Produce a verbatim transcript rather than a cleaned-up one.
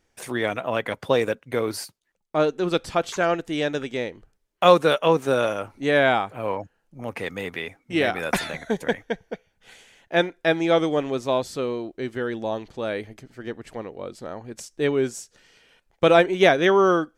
three on like a play that goes. Uh, there was a touchdown at the end of the game. Oh the oh the yeah. Oh okay maybe yeah maybe that's a negative three. and and the other one was also a very long play. I forget which one it was now. It's it was, but I yeah they were